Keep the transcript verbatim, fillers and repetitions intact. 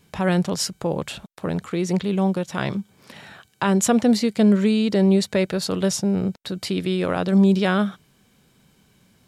parental support for increasingly longer time. And sometimes you can read in newspapers or listen to T V or other media